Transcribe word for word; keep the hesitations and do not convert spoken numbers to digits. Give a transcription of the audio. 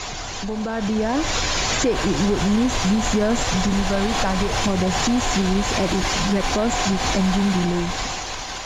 Bombardier said it would miss this year's delivery target for the C Series at its wreckers with engine delays.